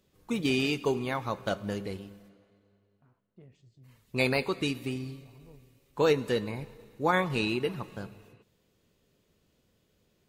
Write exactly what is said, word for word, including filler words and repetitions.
Quý vị cùng nhau học tập nơi đây. Ngày nay có tivi, có internet, hoan hỷ đến học tập.